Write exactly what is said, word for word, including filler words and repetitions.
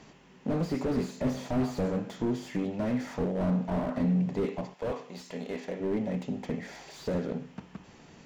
Number sequence is S five seven two three nine four one R and the date of birth is twenty-eighth February nineteen twenty-seven.